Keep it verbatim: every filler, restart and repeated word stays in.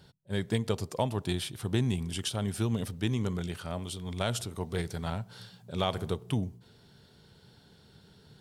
En ik denk dat het antwoord is verbinding. Dus ik sta nu veel meer in verbinding met mijn lichaam. Dus dan luister ik ook beter naar en laat ik het ook toe.